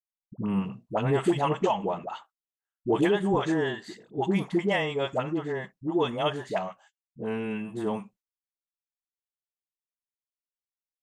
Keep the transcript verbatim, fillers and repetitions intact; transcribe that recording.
嗯，反正就非常的壮观吧。我觉得如果是我给你推荐一个，咱们就是如果你要是想，嗯，这种